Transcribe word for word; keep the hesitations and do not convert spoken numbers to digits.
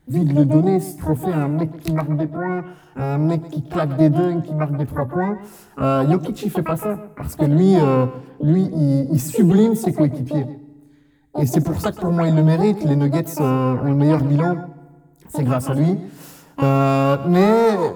Vide les données, ce trophée, un mec qui marque des points, un mec qui claque des dunks, qui marque des trois points. Euh, Jokic, il fait pas ça, parce que lui, euh, lui il, il sublime ses coéquipiers. Et c'est pour ça que pour moi, il le mérite. Les Nuggets euh, ont le meilleur bilan, c'est grâce à lui. Euh, mais